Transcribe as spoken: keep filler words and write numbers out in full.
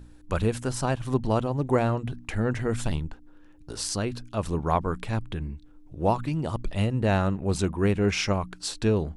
But if the sight of the blood on the ground turned her faint, the sight of the robber captain walking up and down was a greater shock still.